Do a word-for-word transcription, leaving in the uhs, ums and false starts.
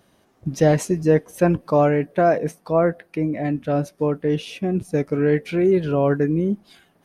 Jesse Jackson, Coretta Scott King and Transportation Secretary Rodney